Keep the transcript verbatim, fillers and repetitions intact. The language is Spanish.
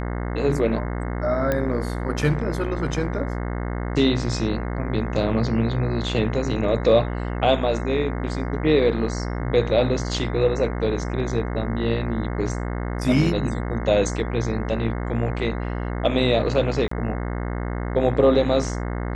Esa es buena. Ah, en los ochenta, ¿son los ochentas? Sí, sí, sí, ambientada más o menos en los ochentas y no toda. Además de, yo siento que verlos, ver a los chicos, a los actores crecer también y pues también Sí, las dificultades que presentan y como que a medida, o sea, no sé, como, como problemas